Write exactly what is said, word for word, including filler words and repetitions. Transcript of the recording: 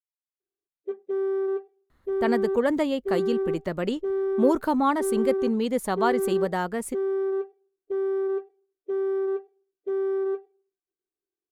தனது குழந்தையை கையில் பிடித்தபடி மூர்க்கமான சிங்கத்தின் மீது சவாரி செய்வதாக